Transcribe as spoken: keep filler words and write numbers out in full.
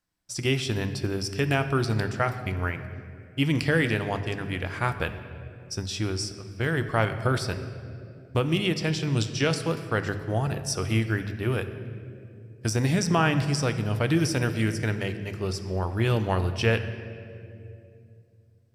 investigation into those kidnappers and their trafficking ring. Even Carrie didn't want the interview to happen, since she was a very private person. But media attention was just what Frederick wanted, so he agreed to do it. Because in his mind, he's like, you know, if I do this interview, it's going to make Nicholas more real, more legit.